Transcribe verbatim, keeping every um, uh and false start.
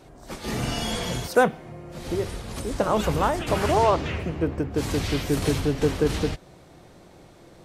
Xem ini tengah usam lain kamu rot.